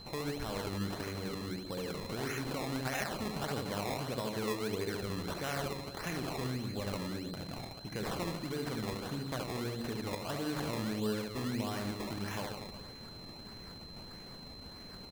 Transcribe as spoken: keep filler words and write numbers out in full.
Holy Paladin thing that we play at Origin Film. I actually have a vlog that I'll go over later in the guide, kind of explaining what I'm doing right now. Because some videos are more team-fight oriented, while others are more in line with how